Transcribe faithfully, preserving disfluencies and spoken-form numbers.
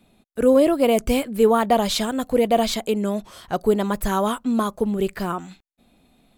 Rũĩ rũgerete thĩ wa ndaraca na kũrĩa ndaraca ĩno kwĩna matawa ma kũmũrĩka.